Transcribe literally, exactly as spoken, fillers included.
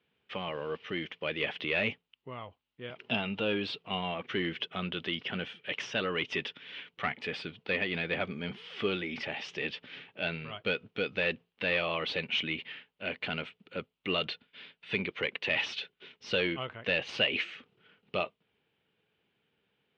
far are approved by the F D A. Wow. Yeah. And those are approved under the kind of accelerated practice of they, you know, they haven't been fully tested, and right. but but they they are essentially a kind of a blood finger prick test, so okay. they're safe, but